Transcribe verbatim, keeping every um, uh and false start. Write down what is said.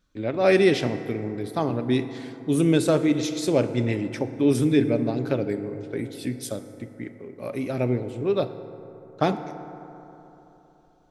İleride ayrı yaşamak durumundayız. Tamam, bir uzun mesafe ilişkisi var bir nevi. Çok da uzun değil. Ben de Ankara'dayım. Orada iki üç saatlik bir araba yolculuğu da. Kanka